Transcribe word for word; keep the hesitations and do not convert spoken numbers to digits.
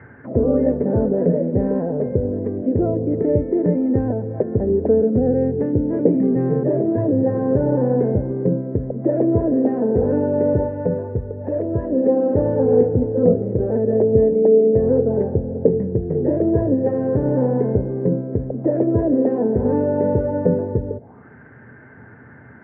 so ya kama raina ki zo ki ceci raina alfarmar dan amina dan Allah dan Allah dan Allah ki so ibadan yalina ba dan Allah dan Allah